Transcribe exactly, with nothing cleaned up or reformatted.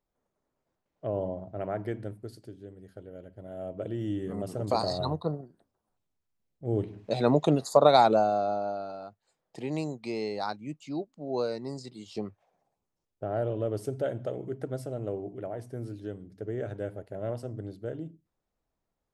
اه انا معاك جدا في قصه الجيم دي، خلي بالك انا بقالي مم. مثلا فاحنا بتاع. ممكن قول. احنا ممكن نتفرج على تريننج على اليوتيوب وننزل الجيم. تعال والله، بس انت انت انت مثلا لو لو عايز تنزل جيم بتبقى ايه اهدافك؟ يعني انا مثلا بالنسبه لي